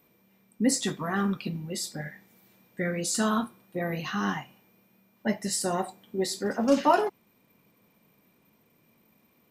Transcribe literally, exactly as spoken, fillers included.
Mister Brown can whisper, very soft, very high, like the soft whisper of a butterfly.